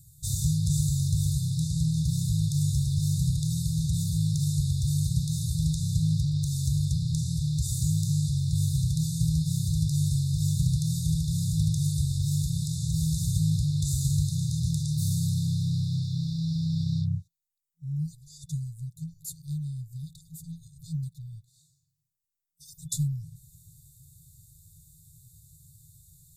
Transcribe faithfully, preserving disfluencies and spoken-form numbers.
Willkommen zu einer weiteren Folge Übermittel. Achtung!